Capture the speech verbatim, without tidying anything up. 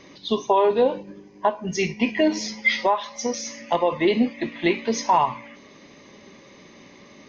zufolge hatten sie dickes, schwarzes, aber wenig gepflegtes Haar.